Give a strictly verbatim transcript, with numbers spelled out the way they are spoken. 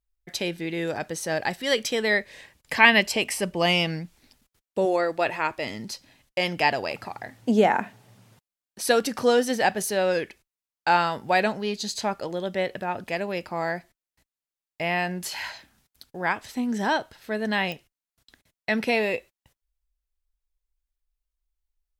Tay Voodoo episode, I feel like Taylor kind of takes the blame for what happened in Getaway Car. Yeah. So to close this episode, um, why don't we just talk a little bit about Getaway Car and wrap things up for the night? M K,